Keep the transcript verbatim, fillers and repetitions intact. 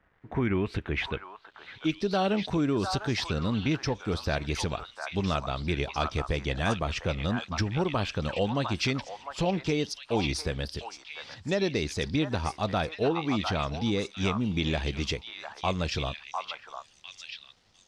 Kuyruğu sıkıştı. İktidarın kuyruğu sıkıştığının birçok göstergesi var. Bunlardan biri A K P Genel Başkanı'nın Cumhurbaşkanı olmak için son kez oy istemesi. Neredeyse bir daha aday olmayacağım diye yemin billah edecek. Anlaşılan